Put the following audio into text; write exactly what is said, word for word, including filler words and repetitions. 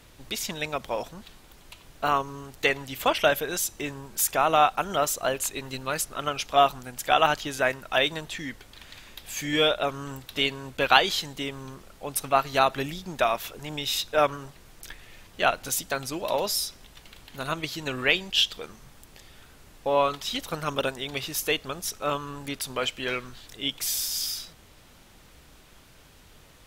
ein bisschen länger brauchen. Ähm, denn die Vorschleife ist in Scala anders als in den meisten anderen Sprachen. Denn Scala hat hier seinen eigenen Typ für ähm, den Bereich, in dem unsere Variable liegen darf. Nämlich, ähm, ja, das sieht dann so aus. Und dann haben wir hier eine Range drin. Und hier drin haben wir dann irgendwelche Statements, ähm, wie zum Beispiel x